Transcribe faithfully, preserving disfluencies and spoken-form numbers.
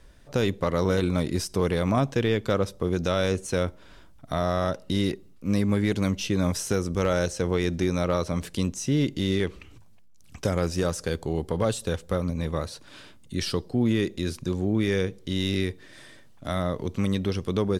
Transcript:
Та й паралельно історія матері, яка розповідається, а, і неймовірним чином все збирається воєдино разом в кінці, і та розв'язка, яку ви побачите, я впевнений, вас і шокує, і здивує, і а, от мені дуже подобається